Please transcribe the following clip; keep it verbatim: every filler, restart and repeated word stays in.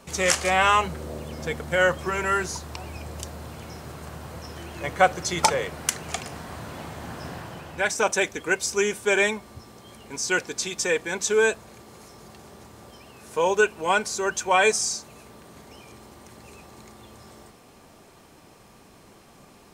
Tape down, take a pair of pruners, and cut the T-tape. Next I'll take the grip sleeve fitting, insert the T-tape into it, fold it once or twice,